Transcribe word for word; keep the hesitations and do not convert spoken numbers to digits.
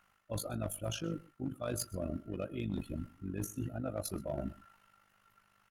Aus einer Flasche und Reiskörnern oder Ähnlichem lässt sich eine Rassel bauen.